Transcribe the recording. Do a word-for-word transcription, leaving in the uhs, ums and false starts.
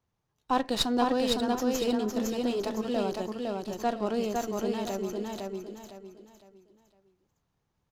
Hark esandakoei erantzun ziren interneten irakurle batek, izar gorri ez izena erabili.